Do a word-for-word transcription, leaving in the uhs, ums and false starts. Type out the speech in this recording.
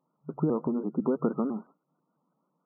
Cuidado con ese tipo de personas.